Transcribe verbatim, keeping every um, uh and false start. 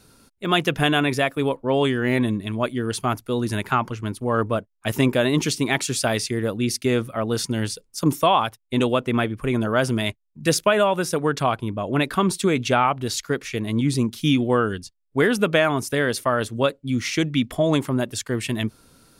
It might depend on exactly what role you're in and, and what your responsibilities and accomplishments were. But I think an interesting exercise here to at least give our listeners some thought into what they might be putting in their resume. Despite all this that we're talking about, when it comes to a job description and using keywords, where's the balance there as far as what you should be pulling from that description and